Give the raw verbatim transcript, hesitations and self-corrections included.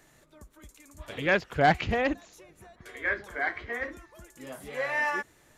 Are you guys crackheads? Are you guys crackheads? Yeah. Yeah.